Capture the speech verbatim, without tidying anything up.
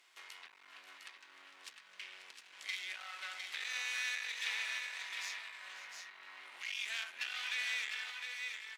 We have no name.